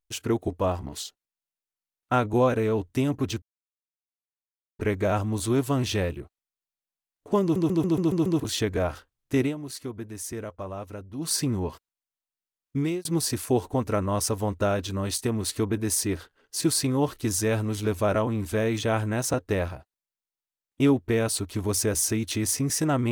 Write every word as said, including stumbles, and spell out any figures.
nos preocuparmos. Agora é o tempo de pregarmos o Evangelho. Quando chegar, teremos que obedecer à palavra do Senhor. Mesmo se for contra nossa vontade, nós temos que obedecer, se o Senhor quiser nos levar ao invejar nessa terra. Eu peço que você aceite esse ensinamento